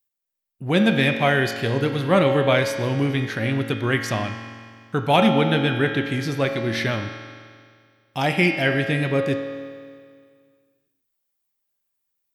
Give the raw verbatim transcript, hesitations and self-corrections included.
When the vampire is killed, it was run over by a slow-moving train with the brakes on. Her body wouldn't have been ripped to pieces like it was shown. I hate everything about the